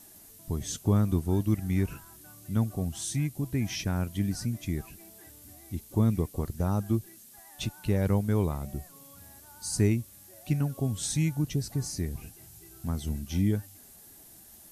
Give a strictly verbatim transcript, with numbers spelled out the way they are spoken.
pois quando vou dormir, não consigo deixar de lhe sentir, e quando acordado, te quero ao meu lado. Sei que não consigo te esquecer, mas um dia